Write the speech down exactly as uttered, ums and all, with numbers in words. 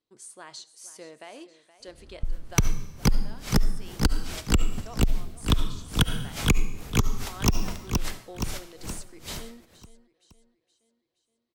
slash survey. Don't forget the dot com slash survey. Find that link also in the description.